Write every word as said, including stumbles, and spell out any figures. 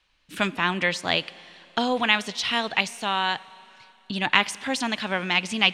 from founders like, oh, when I was a child, I saw, you know, X person on the cover of a magazine. I